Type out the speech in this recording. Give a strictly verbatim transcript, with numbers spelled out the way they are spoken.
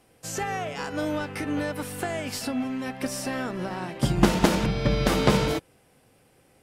Say, I know I could never face someone that could sound like you.